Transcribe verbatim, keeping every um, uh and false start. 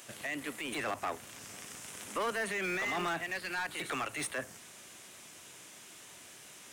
i de la pau. Com a home i com a artista,